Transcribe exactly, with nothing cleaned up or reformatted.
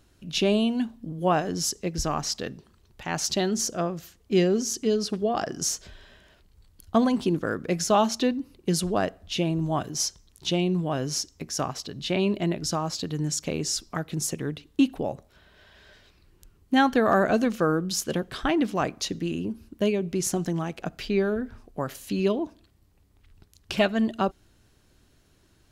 Jane was exhausted. Past tense of is is was. A linking verb. Exhausted is what Jane was. Jane was exhausted. Jane and exhausted in this case are considered equal. Now there are other verbs that are kind of like to be. They would be something like appear or feel. Kevin up